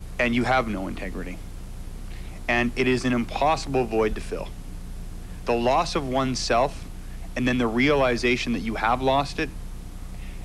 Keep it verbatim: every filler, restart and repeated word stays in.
and you have no integrity. And it is an impossible void to fill. The loss of oneself and then the realization that you have lost it